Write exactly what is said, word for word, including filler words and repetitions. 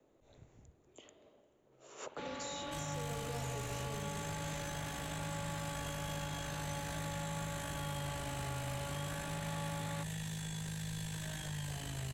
включи суррогаты фильм.